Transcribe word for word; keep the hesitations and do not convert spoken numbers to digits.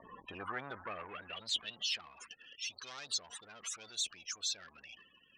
Delivering the bow and unspent shaft, she glides off without further speech or ceremony.